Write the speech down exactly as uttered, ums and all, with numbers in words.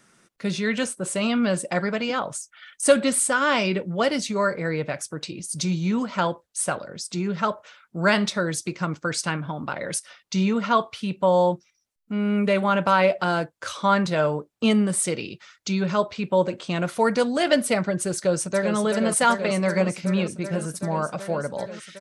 because you're just the same as everybody else. So decide, what is your area of expertise? Do you help sellers? Do you help renters become first-time home buyers? Do you help people, mm, they want to buy a condo in the city? Do you help people that can't afford to live in San Francisco, so they're going to live in the South Bay and they're going to commute because it's more affordable?